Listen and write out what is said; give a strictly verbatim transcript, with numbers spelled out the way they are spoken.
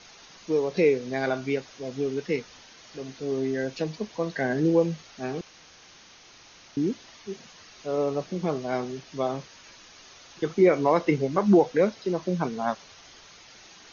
vừa có thể ở nhà làm việc và vừa có thể đồng thời uh, chăm sóc con cái luôn. Đó. Uh, nó không hẳn là, và nhiều khi là nó là tình huống bắt buộc nữa chứ nó không hẳn là